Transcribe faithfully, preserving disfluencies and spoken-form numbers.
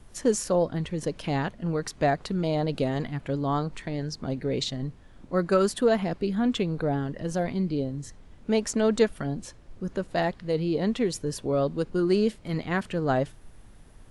His soul enters a cat and works back to man again after long transmigration, or goes to a happy hunting ground as our Indians, makes no difference with the fact that he enters this world with belief in afterlife